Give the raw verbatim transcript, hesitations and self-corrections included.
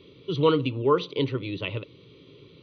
This was one of the worst interviews I have